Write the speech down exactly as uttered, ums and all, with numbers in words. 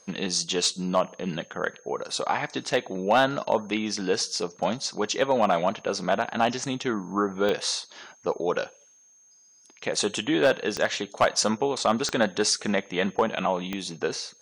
is just not in the correct order. So I have to take one of these lists of points, whichever one I want, it doesn't matter, and I just need to reverse the order. Okay, so to do that is actually quite simple. So I'm just going to disconnect the endpoint and I'll use this.